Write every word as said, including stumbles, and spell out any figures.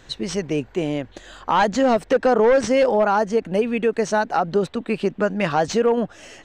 इसमें से देखते हैं। आज हफ्ते का रोज़ है और आज एक नई वीडियो के साथ आप दोस्तों की खिदमत में हाजिर हूँ,